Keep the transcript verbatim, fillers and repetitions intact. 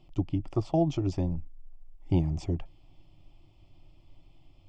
"To keep the soldiers in," he answered.